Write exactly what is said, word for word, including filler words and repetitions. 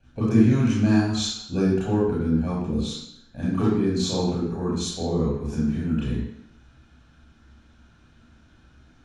But the huge mass lay torpid and helpless, and could be insulted or despoiled with impunity.